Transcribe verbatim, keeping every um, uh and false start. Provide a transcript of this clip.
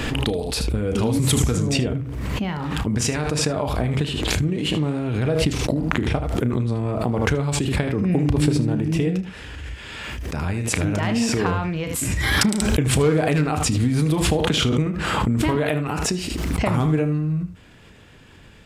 dort äh, draußen zu präsentieren. So. Ja. Und bisher hat das ja auch eigentlich, finde ich, immer relativ gut geklappt in unserer Amateurhaftigkeit und mhm. Unprofessionalität. Da jetzt leider Dann nicht so. Kam jetzt. In Folge einundachtzig, wir sind so fortgeschritten und in Folge ja. einundachtzig Pam. haben wir dann